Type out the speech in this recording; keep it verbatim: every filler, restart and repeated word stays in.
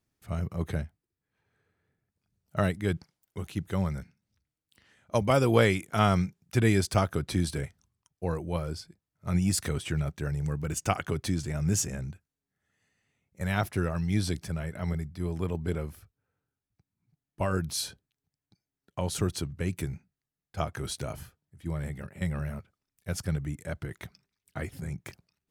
Five. Okay. All right, good. We'll keep going then. Oh, by the way, um, today is Taco Tuesday, or it was. On the East Coast, you're not there anymore, but it's Taco Tuesday on this end. And after our music tonight, I'm going to do a little bit of Bard's all sorts of bacon taco stuff, if you want to hang, hang around. That's going to be epic, I think.